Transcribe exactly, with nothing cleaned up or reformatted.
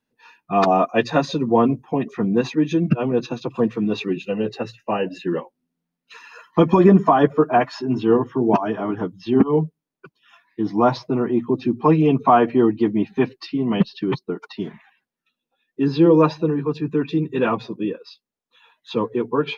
Uh, I tested one point from this region. I'm going to test a point from this region. I'm going to test five, zero. If I plug in five for x and zero for y, I would have zero is less than or equal to, plugging in five here would give me fifteen minus two is thirteen. Is zero less than or equal to thirteen? It absolutely is. So it works